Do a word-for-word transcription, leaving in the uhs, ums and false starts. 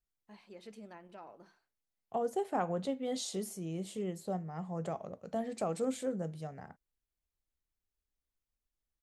哎，也是挺难找的。哦，在法国这边实习是算蛮好找的，但是找正式的比较难。